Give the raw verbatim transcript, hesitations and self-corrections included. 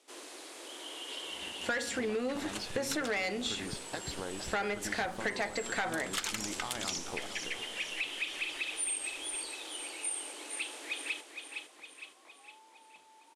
First, remove the syringe from its co- protective covering.